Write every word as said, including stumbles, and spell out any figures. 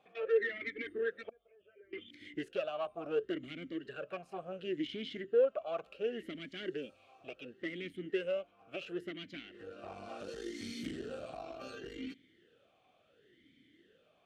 इसके अलावा पूर्वोत्तर भारत और झारखंड से होंगी विशेष रिपोर्ट और खेल समाचार भी, लेकिन पहले सुनते हैं विश्व समाचार।